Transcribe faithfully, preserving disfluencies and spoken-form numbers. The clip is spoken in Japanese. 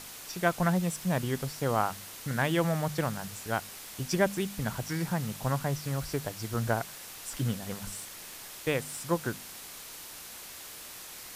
私がこの配信好きな理由としては、内容ももちろんなんですが、いちがつついたちのはちじはんにこの配信をしてた自分が好きになります。で、すごく